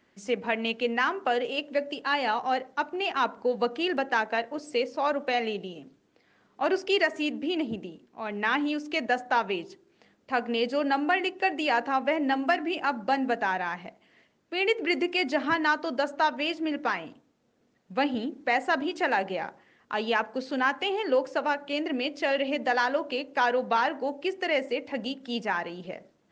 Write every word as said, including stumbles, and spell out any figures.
से भरने के नाम पर एक व्यक्ति आया और अपने आप को वकील बताकर उससे सौ रुपए ले लिए और उसकी रसीद भी नहीं दी और ना ही उसके दस्तावेज। ठग ने जो नंबर लिखकर दिया था वह नंबर भी अब बंद बता रहा है। पीड़ित वृद्ध के जहां ना तो दस्तावेज मिल पाए वहीं पैसा भी चला गया। आइए आपको सुनाते हैं लोकसभा केंद्र में चल रहे दलालों के कारोबार को किस तरह से ठगी की जा रही है।